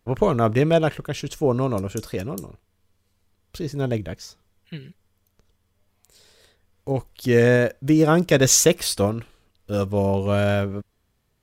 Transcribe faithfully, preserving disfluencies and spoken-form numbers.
Vad på den? Det är mellan klockan tjugotvå och tjugotre. Precis innan läggdags. Mm. Och eh, vi rankade sexton över eh,